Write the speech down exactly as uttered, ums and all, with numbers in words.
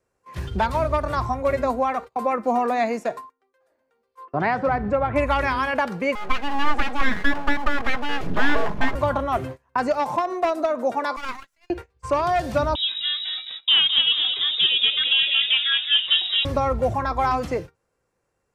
ডাঙৰ ঘটনা সংঘটিত হোৱাৰ খবৰ পোহৰলৈ আহিছে। জনাই আছো ৰাজ্যবাসীৰ কাৰণে আন এটা বিগ ঘটনাত আজি অসম বন্ধৰ ঘোষণা কৰা হৈছিল। ছয় জন বন্ধৰ ঘোষণা কৰা হৈছিল।